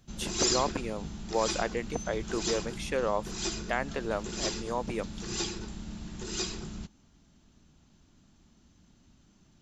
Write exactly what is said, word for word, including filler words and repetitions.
Tylopium was identified to be a mixture of tantalum and niobium.